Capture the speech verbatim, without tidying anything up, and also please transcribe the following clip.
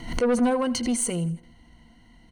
There was no one to be seen.